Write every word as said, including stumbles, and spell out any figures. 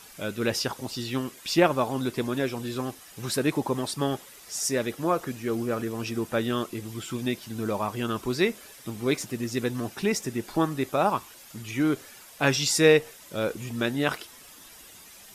euh, de la circoncision, Pierre va rendre le témoignage en disant « Vous savez qu'au commencement, c'est avec moi que Dieu a ouvert l'évangile aux païens, et vous vous souvenez qu'il ne leur a rien imposé. » Donc vous voyez que c'était des événements clés, c'était des points de départ. Dieu agissait euh, d'une manière qui